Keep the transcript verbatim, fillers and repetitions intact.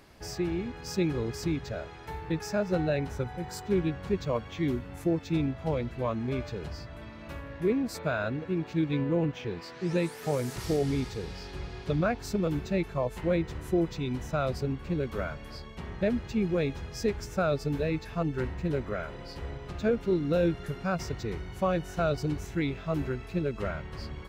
C. Single-seater. It has a length of excluded pitot tube, fourteen point one meters. Wingspan, including launches, is eight point four meters. The maximum takeoff weight, fourteen thousand kilograms. Empty weight, six thousand eight hundred kilograms. Total load capacity, five thousand three hundred kilograms.